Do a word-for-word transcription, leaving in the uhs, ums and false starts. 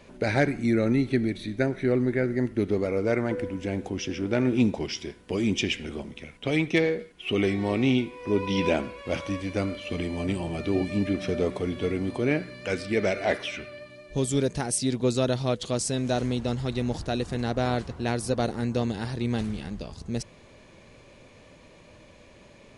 به هر ایرانی که میرسیدم خیال میکردم دو دو برادر من که تو جنگ کشته شدن و این کشته، با این چشم نگاه میکرد. تا اینکه سلیمانی رو دیدم، وقتی دیدم سلیمانی آمده و اینجور فداکاری داره میکنه، قضیه برعکس شد. حضور تأثیرگذار حاج قاسم در میدانهای مختلف نبرد لرزه بر اندام اهریمن میانداخت.